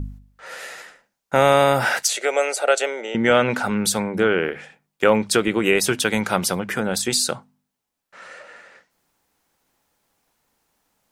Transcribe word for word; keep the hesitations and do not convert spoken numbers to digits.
아, 지금은 사라진 미묘한 감성들, 영적이고 예술적인 감성을 표현할 수 있어.